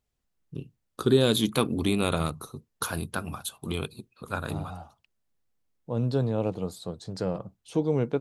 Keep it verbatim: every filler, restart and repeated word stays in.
음. 그래야지 딱 우리나라 그 간이 딱 맞아. 우리나라 입맛. 아, 완전히 알아들었어. 진짜 소금을